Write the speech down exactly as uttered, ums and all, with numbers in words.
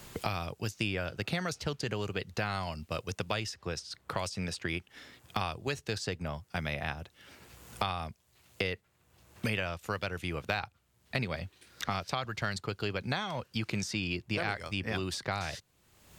uh, with the uh, the cameras tilted a little bit down, but with the bicyclists crossing the street uh, with the signal, I may add, uh, it made a for a better view of that. Anyway, uh, Todd returns quickly, but now you can see the act, the yeah. blue sky.